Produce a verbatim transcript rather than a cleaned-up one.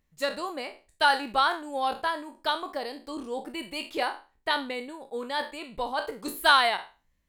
ਜਦੋਂ ਮੈਂ ਤਾਲਿਬਾਨ ਨੂੰ ਔਰਤਾਂ ਨੂੰ ਕੰਮ ਕਰਨ ਤੋਂ ਰੋਕਦੇ ਦੇਖਿਆ ਤਾਂ ਮੈਨੂੰ ਉਨ੍ਹਾਂ 'ਤੇ ਬਹੁਤ ਗੁੱਸਾ ਆਇਆ।